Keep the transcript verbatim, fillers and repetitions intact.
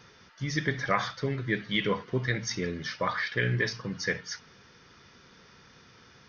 Diese Betrachtung wird jedoch potenziellen Schwachstellen des Konzepts